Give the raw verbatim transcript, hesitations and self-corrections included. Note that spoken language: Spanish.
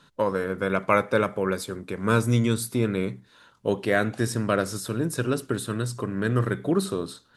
o de, de la parte de la población que más niños tiene o que antes embaraza suelen ser las personas con menos recursos.